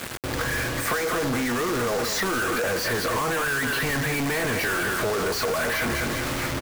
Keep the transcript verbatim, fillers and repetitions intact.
Franklin D. Roosevelt served as his honorary campaign manager for this election.